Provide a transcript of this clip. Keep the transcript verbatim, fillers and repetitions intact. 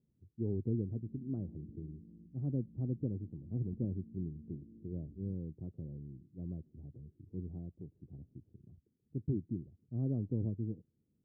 有的人他就是卖很便宜，那他的他的赚的是什么？他可能赚的是知名度，对不对？因为他可能要卖其他东西，或者他要做其他的事情嘛，这不一定的。那他这样做的话，就是